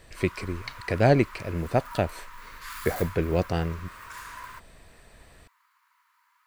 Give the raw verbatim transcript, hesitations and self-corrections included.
الفكري، كذلك المثقف بحب الوطن